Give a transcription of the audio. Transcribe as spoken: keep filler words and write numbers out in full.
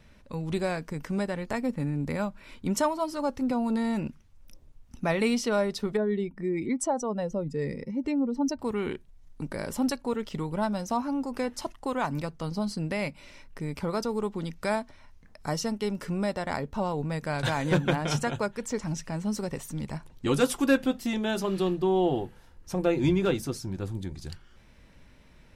우리가 그 금메달을 따게 되는데요. 임창호 선수 같은 경우는 말레이시아와의 조별리그 일 차전에서 이제 헤딩으로 선제골을 그러니까 선제골을 기록을 하면서 한국의 첫 골을 안겼던 선수인데 그 결과적으로 보니까 아시안게임 금메달의 알파와 오메가가 아니었나 시작과 끝을 장식한 선수가 됐습니다. 여자 축구대표팀의 선전도 상당히 의미가 있었습니다. 송지은 기자.